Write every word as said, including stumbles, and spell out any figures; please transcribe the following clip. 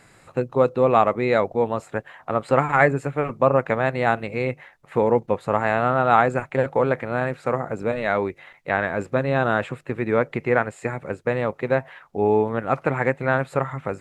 جوه الدول العربية او جوه مصر. انا بصراحة عايز اسافر بره كمان، يعني ايه، في اوروبا بصراحة. يعني انا أنا عايز احكي لك واقول لك ان انا نفسي اروح اسبانيا قوي. يعني اسبانيا انا شفت فيديوهات كتير عن السياحة في اسبانيا وكده، ومن اكتر الحاجات اللي انا نفسي اروحها في